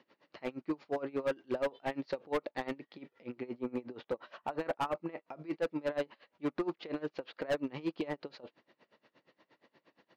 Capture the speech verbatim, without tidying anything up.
Thank you for your love and support and keep encouraging मी। दोस्तों अगर आपने अभी तक मेरा यूट्यूब चैनल सब्सक्राइब नहीं किया है तो